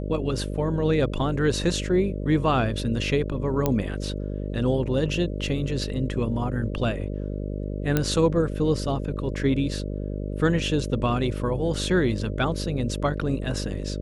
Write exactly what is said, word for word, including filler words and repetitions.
What was formerly a ponderous history revives in the shape of a romance, an old legend changes into a modern play, and a sober philosophical treatise furnishes the body for a whole series of bouncing and sparkling essays.